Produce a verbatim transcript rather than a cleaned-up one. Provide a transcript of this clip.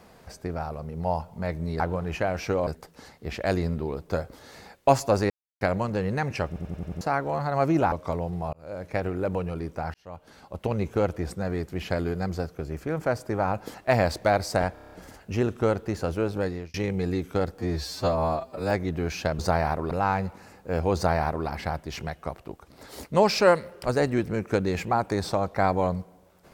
fesztivál, ami ma megnyílágon is első és elindult. Azt azért kell mondani, hogy nem csak Magyarországon, hanem a világalkalommal kerül lebonyolításra a Tony Curtis nevét viselő nemzetközi filmfesztivál. Ehhez persze Jill Curtis, az özvegy, és Jamie Lee Curtis, a legidősebb hozzájáruló lány hozzájárulását is megkaptuk. Nos, az együttműködés Máté Szalkával